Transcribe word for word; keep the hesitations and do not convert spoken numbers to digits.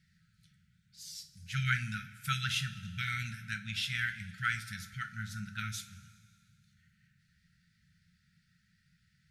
join the fellowship, the bond that we share in Christ as partners in the gospel.